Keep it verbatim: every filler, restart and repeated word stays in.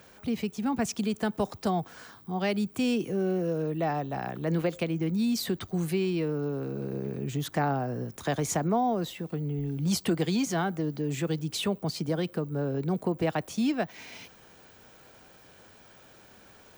Effectivement, parce qu'il est important. En réalité, euh, la, la, la Nouvelle-Calédonie se trouvait euh, jusqu'à très récemment sur une liste grise hein, de, de juridictions considérées comme non coopératives.